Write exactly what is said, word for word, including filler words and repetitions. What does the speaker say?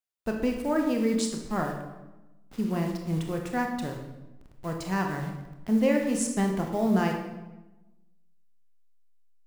But before he reached the park, he went into a traktor, or tavern, and there he spent the whole night